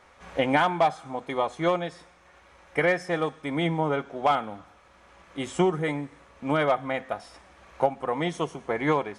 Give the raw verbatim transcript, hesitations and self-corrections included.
En ambas motivaciones crece el optimismo del cubano y surgen nuevas metas, compromisos superiores